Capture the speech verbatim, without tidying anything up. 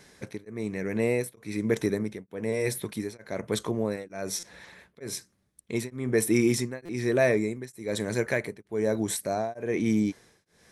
invertir de mi dinero en esto, quise invertir de mi tiempo en esto, quise sacar pues como de las, pues hice, mi investi- hice, una- hice la debida investigación acerca de qué te podría gustar y